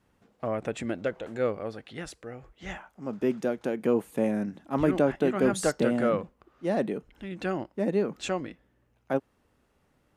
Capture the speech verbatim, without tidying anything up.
Oh, I thought you meant DuckDuckGo. I was like, yes, bro. Yeah. I'm a big DuckDuckGo fan. I'm like DuckDuckGo stan. You don't have DuckDuckGo. Yeah, I do. No, you don't. Yeah, I do. Show me. I